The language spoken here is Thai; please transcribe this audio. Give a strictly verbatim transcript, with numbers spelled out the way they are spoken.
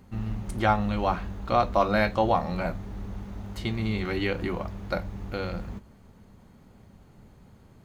ยังเลยว่ะก็ตอนแรกก็หวังกับที่นี่ไปเยอะอยู่อะแต่เออ